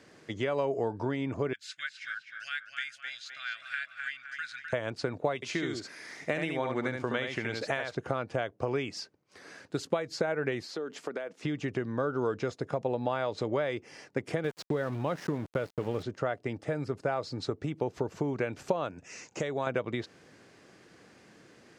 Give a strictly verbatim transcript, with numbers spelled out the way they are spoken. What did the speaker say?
A yellow or green hooded sweatshirt, black baseball-style hat, green prison pants, and white shoes. Anyone with information is asked to contact police. Despite Saturday's search for that fugitive murderer just a couple of miles away, the Kennett Square Mushroom Festival is attracting tens of thousands of people for food and fun. K Y W